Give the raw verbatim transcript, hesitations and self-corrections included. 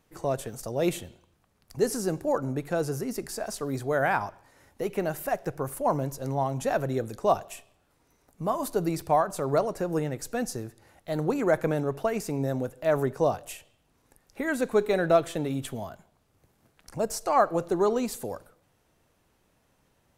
clutch installation. This is important because as these accessories wear out, they can affect the performance and longevity of the clutch. Most of these parts are relatively inexpensive, and we recommend replacing them with every clutch. Here's a quick introduction to each one. Let's start with the release fork.